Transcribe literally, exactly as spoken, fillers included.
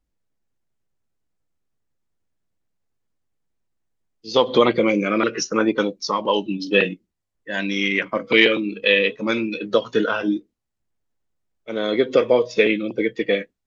بالظبط، وانا كمان يعني انا لك السنه دي كانت صعبه قوي بالنسبه لي. يعني حرفيا آه كمان الضغط الاهلي. انا جبت اربعة وتسعين وانت جبت كام؟